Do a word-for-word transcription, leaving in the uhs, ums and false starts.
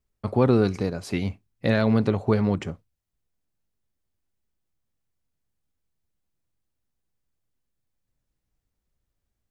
Me acuerdo del Tera, sí. En algún momento lo jugué mucho.